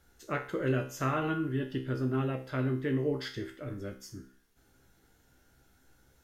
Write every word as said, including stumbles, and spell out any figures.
aktueller Zahlen wird die Personalabteilung den Rotstift ansetzen.